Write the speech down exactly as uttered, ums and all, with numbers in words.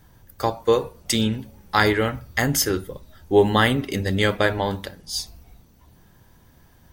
Copper, tin, iron and silver were mined in the nearby mountains.